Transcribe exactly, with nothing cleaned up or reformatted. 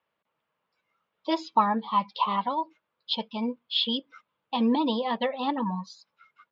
This farm had cattle, chicken, sheep, and many other animals.